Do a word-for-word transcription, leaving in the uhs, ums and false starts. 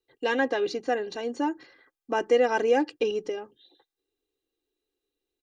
Lana eta bizitzaren zaintza bateragarriak egitea.